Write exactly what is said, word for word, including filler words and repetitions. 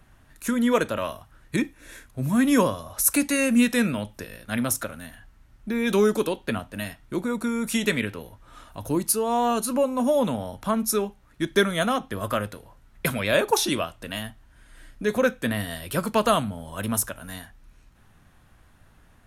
急に言われたら、え、お前には透けて見えてんのってなりますからね。で、どういうことってなってね、よくよく聞いてみると、あ、こいつはズボンの方のパンツを言ってるんやなってわかると。いや、もうややこしいわってね。で、これってね、逆パターンもありますからね。